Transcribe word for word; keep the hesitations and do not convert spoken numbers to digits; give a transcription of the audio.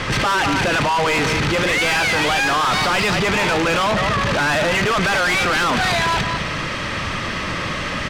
spot instead of always giving it gas and letting off. So I just give it a little, uh, and you're doing better each round.